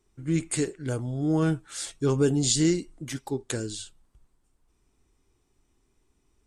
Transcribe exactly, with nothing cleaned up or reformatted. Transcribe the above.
République la moins urbanisée du Caucase.